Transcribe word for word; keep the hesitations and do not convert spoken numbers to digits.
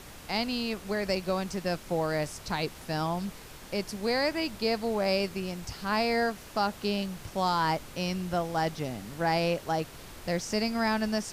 any where they go into the forest type film, it's where they give away the entire fucking plot in the legend, right? Like, they're sitting around in this